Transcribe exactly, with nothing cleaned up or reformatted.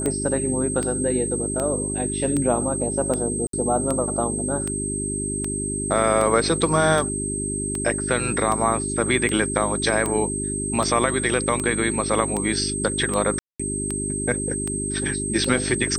किस तरह की मूवी पसंद है ये तो बताओ, एक्शन ड्रामा कैसा पसंद है, उसके बाद मैं बताऊंगा ना। अ, वैसे तो मैं एक्शन ड्रामा सभी देख लेता हूँ, चाहे वो मसाला भी देख लेता हूँ, कभी कभी मसाला मूवीज दक्षिण भारत जिसमें अच्छा। फिजिक्स